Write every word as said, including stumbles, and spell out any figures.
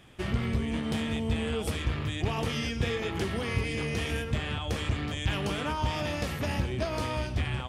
Wait a minute now, wait a minute. While we live to win. Now, wait a minute. And when all is said and done, now,